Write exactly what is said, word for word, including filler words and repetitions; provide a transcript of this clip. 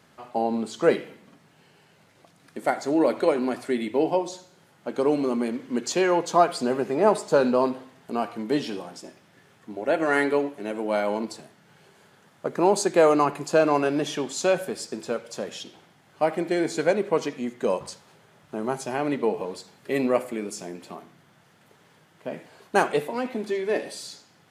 on the screen. In fact, all I got in my three D boreholes, I got all my material types and everything else turned on, and I can visualize it from whatever angle, in every way I want it. I can also go and I can turn on initial surface interpretation. I can do this with any project you've got, no matter how many boreholes, in roughly the same time. Okay? Now, if I can do this,